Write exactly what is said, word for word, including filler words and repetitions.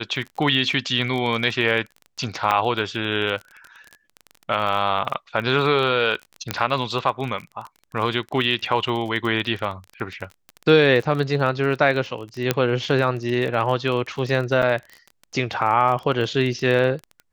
去故意去激怒那些警察，或者是呃，反正就是警察那种执法部门吧，然后就故意挑出违规的地方，是不是？对，他们经常就是带个手机或者是摄像机，然后就出现在警察或者是一些